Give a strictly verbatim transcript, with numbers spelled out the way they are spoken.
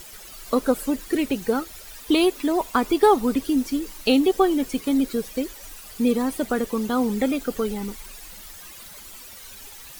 ఒక ఫుడ్ క్రిటిక్గా ప్లేట్లో అతిగా ఉడికించి ఎండిపోయిన చికెన్ని చూస్తే నిరాశపడకుండా ఉండలేకపోయాను.